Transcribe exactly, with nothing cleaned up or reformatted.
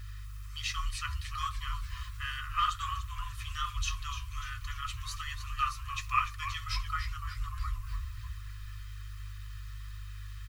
miesiącach, tygodniach, aż do, do finału, czy do tego, aż powstaje ten las bądź park. Będziemy szukali na pewno